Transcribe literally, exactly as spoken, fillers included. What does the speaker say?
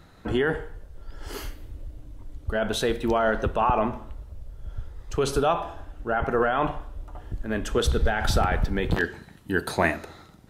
Here, grab the safety wire at the bottom, twist it up, wrap it around, and then twist the back side to make your, your clamp.